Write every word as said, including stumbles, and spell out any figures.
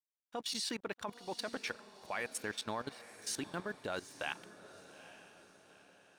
Helps you sleep at a comfortable temperature, quiets their snores. Sleep Number does that.